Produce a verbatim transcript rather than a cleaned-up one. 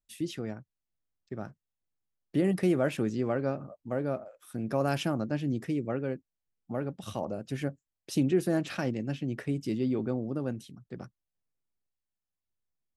需求呀，对吧？别人可以玩手机，玩个玩个很高大上的，但是你可以玩个玩个不好的，就是品质虽然差一点，但是你可以解决有跟无的问题嘛，对吧？